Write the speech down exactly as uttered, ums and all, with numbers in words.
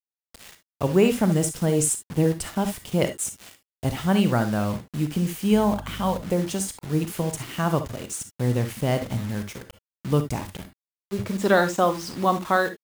Away from this place, they're tough kids. At Honey Run, though, you can feel how they're just grateful to have a place where they're fed and nurtured, looked after. We consider ourselves one part